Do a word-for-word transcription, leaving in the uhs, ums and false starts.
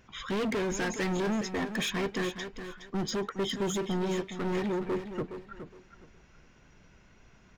Frege sah sein Lebenswerk gescheitert und zog sich resigniert von der Logik zurück.